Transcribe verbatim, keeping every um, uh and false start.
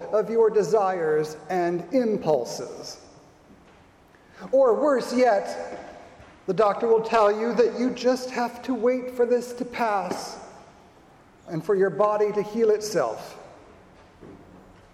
of your desires and impulses. Or worse yet, the doctor will tell you that you just have to wait for this to pass and for your body to heal itself.